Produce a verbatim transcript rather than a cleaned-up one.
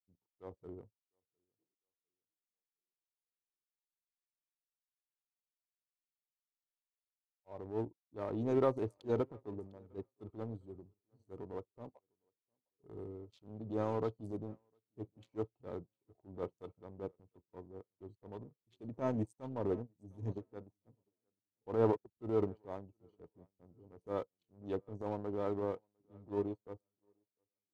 Güzel tabii. Marvel ya yine biraz eskilere takıldım ben. Dexter falan izliyordum diziler olaraktan. Ee, şimdi genel olarak izlediğim pek bir şey yok ya. Okul dersler falan derken çok fazla göz atamadım. İşte bir tane listem var benim. İzleyecekler listem. Oraya bakıp duruyorum işte hangisini şey yapayım sence. Mesela şimdi yakın zamanda galiba Inglourious Basterds